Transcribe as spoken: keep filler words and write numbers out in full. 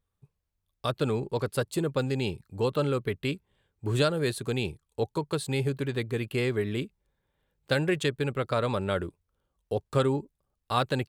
అతను ఒక చచ్చిన పందిని గోతంలో పెట్టి భుజాన వేసుకుని ఒక్కొక్క స్నేహితుడి దగ్గరికే వెళ్ళి తండ్రి చెప్పిన ప్రకారం అన్నాడు. ఒక్కరూ ఆతని